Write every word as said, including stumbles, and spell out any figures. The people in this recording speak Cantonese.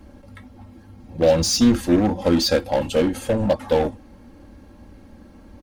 黃師傅去石塘咀豐物道